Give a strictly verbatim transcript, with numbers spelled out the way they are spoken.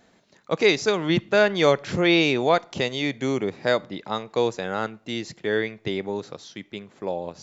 Okay, so return your tray. What can you do to help the uncles and aunties clearing tables or sweeping floors?